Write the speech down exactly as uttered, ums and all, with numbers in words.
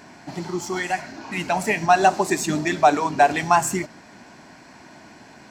El ruso era, necesitamos tener más la posesión del balón, darle más circulación.